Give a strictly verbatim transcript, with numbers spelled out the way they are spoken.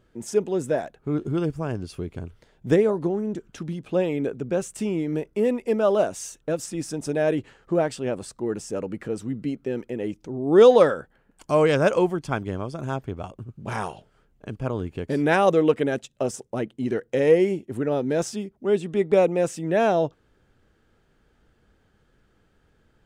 And simple as that. Who, who are they playing this weekend? They are going to be playing the best team in M L S, F C Cincinnati, who actually have a score to settle because we beat them in a thriller. Oh, yeah, that overtime game I was not happy about. Wow. And penalty kicks. And now they're looking at us like either A, if we don't have Messi, where's your big bad Messi now?